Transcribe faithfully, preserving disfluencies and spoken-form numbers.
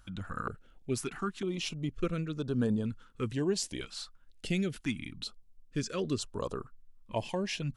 to her was that Hercules should be put under the dominion of Eurystheus, king of Thebes, his eldest brother, a harsh and